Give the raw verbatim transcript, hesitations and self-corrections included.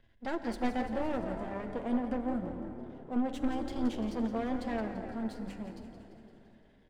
Doubtless by that door over there at the end of the room, on which my attention is involuntarily concentrated.